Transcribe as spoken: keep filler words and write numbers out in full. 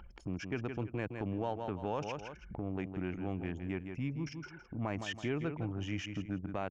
no esquerda ponto net como Alta Voz, com leituras longas de artigos, o Mais Esquerda, com registro de debate